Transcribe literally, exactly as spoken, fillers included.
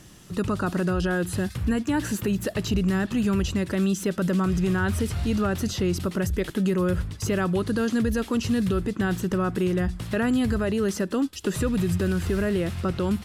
ТПК продолжаются. На днях состоится очередная приемочная комиссия по домам двенадцать и двадцать шесть по проспекту Героев. Все работы должны быть закончены до пятнадцатого апреля. Ранее говорилось о том, что все будет сдано в феврале. Потом